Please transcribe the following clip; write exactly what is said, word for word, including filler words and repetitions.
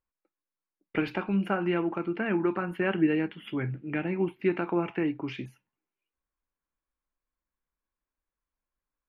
Prestakuntza-aldia bukatuta Europan zehar bidaiatu zuen, garai guztietako artea ikusiz.